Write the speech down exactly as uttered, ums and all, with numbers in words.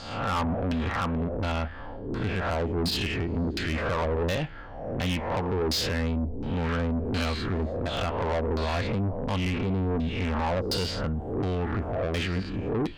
um, when you come uh, over to industry fellow there. And you've probably seen Maureen, you know, really catch up a lot of writing on the Union analysis and for Asia Institute.